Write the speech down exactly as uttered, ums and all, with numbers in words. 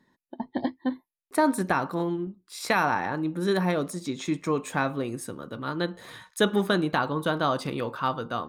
这样子打工下来啊，你不是还有自己去做 traveling 什么的吗？那这部分你打工赚到的钱有 cover 到吗？